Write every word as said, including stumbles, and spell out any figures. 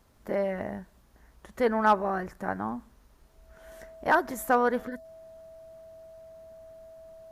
tutte, tutte in una volta, no? E oggi stavo riflettendo.